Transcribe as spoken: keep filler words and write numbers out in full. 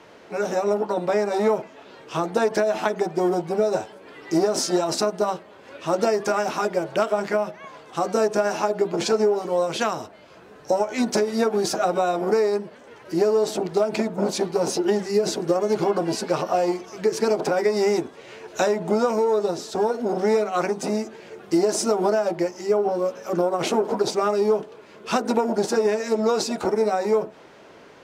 madaxda lagu dhambaynayo hadday tahay xagga dawladnimada iyo siyaasadda hadday tahay xagga dhaqanka hadday tahay xagga bulshada wada noolaanshaha oo intay iyagu is abaabuleen iyadoo suldaankii guud Sultaan Saciid iyo suldaanadii kale dhamisga ay iska rab taagan yihiin ay gudahooda soo ururiyeen arrintii iyo sida wanaaga iyo wada noolaanshaha ku dhisnaanayo haddaba uu dhisay ee loo sii korinayo